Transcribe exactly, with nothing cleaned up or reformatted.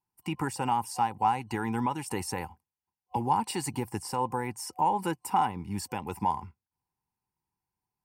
fifty percent off site-wide during their Mother's Day sale. A watch is a gift that celebrates all the time you spent with Mom.